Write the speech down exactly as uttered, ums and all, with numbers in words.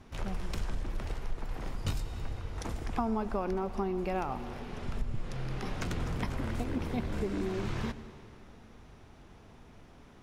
Oh my god, no, I can't even get out. I can't get in.